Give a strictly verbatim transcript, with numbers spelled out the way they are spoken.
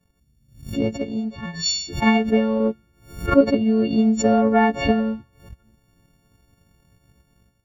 Later in time, I will put you in the water.